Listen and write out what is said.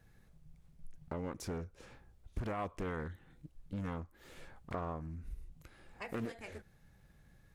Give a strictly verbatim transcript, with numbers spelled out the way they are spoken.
I want to put out there, you know. Um, I feel like I could